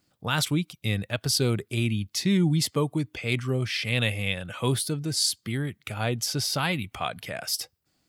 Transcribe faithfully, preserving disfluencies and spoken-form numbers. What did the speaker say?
Last week in episode eighty-two, we spoke with Pedro Shanahan, host of the Spirit Guide Society podcast.